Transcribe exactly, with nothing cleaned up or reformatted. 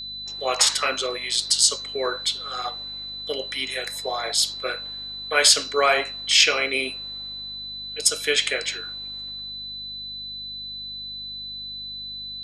lots of times I'll use it to support um, little beadhead flies, but nice and bright, shiny. It's a fish catcher.